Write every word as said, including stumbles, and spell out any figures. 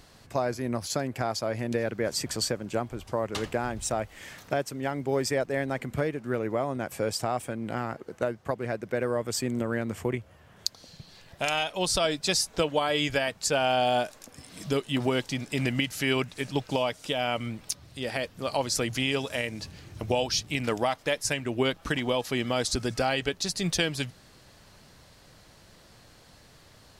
players in. I've seen Carso hand out about six or seven jumpers prior to the game. So they had some young boys out there and they competed really well in that first half, and uh, they probably had the better of us in and around the footy. Uh, also, just the way that, uh, that you worked in, in the midfield, it looked like um, you had obviously Veal and Walsh in the ruck. That seemed to work pretty well for you most of the day. But just in terms of